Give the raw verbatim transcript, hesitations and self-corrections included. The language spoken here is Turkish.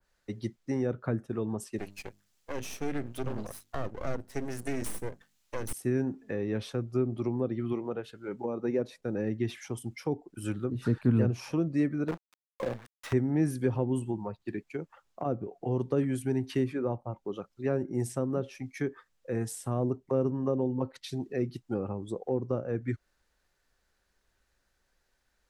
E, gittiğin yer kaliteli olması gerekiyor. Yani şöyle bir durum var. Abi eğer temiz değilse yani senin e, yaşadığın durumlar gibi durumlar yaşayabilir. Bu arada gerçekten e, geçmiş olsun. Çok üzüldüm. Teşekkürler. Yani şunu diyebilirim. E, temiz bir havuz bulmak gerekiyor. Abi orada yüzmenin keyfi daha farklı olacaktır. Yani insanlar çünkü e, sağlıklarından olmak için e, gitmiyorlar havuza. Orada e, bir